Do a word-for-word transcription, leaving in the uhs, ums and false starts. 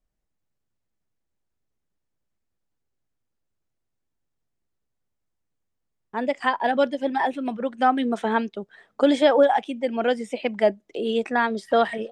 عندك حق، انا برضو فيلم الف مبروك ده عمري ما فهمته. كل شويه اقول اكيد المره دي صحي بجد، إيه يطلع مش صاحي.